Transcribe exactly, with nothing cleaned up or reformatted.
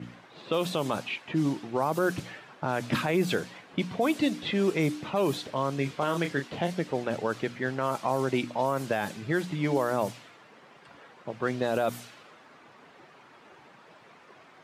so, so much to Robert uh, Kaiser. He pointed to a post on the FileMaker Technical Network if you're not already on that. And here's the U R L. I'll bring that up.